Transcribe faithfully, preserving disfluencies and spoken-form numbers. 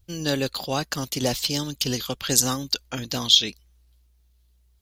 Personne ne le croit quand il affirme qu'il représente un danger.